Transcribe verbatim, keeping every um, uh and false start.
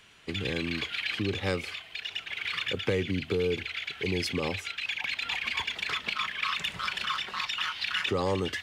and he would have a baby bird in his mouth, drown it,